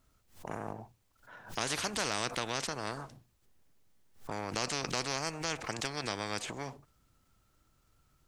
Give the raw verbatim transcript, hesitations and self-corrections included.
어, 아직 한 달 남았다고 하잖아. 어, 나도, 나도 한 달 반 정도 남아가지고,